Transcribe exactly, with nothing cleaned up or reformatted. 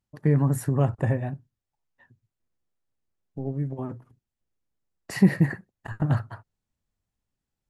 Famous हुआ था यार। वो भी बहुत।